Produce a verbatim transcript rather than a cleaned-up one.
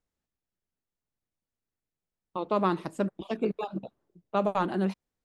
اه طبعا هتسبب مشاكل جامده. طبعا انا